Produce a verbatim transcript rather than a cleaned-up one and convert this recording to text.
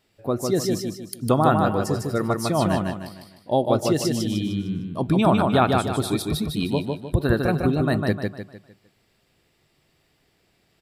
qualsiasi domanda, qualsiasi affermazione o qualsiasi opinione abbiate su questo dispositivo, potete tranquillamente